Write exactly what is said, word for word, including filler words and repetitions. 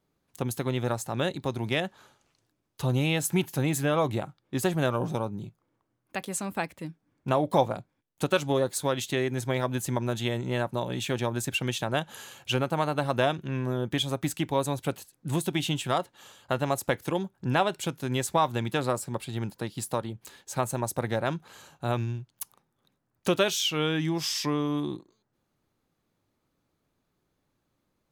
to my z tego nie wyrastamy. I po drugie, to nie jest mit, to nie jest ideologia. Jesteśmy różnorodni. Takie są fakty. Naukowe. To też było, jak słuchaliście jednej z moich audycji, mam nadzieję, niedawno, jeśli chodzi o audycje przemyślane, że na temat A D H D mm, pierwsze zapiski pochodzą sprzed dwieście pięćdziesiąt lat na temat spektrum, nawet przed niesławnym, i też zaraz chyba przejdziemy do tej historii z Hansem Aspergerem, um, to też y, już... Y,